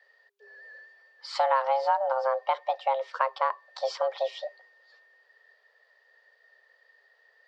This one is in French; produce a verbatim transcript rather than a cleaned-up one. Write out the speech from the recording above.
Cela résonne dans un perpétuel fracas qui s'amplifie.